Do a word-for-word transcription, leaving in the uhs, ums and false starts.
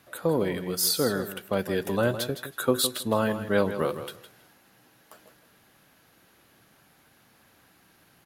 Coe was served by the Atlantic Coast Line Railroad.